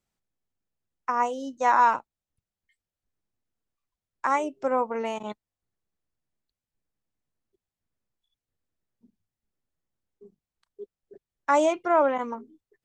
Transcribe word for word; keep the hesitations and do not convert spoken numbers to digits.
ahí ya hay problema. Ahí hay problema.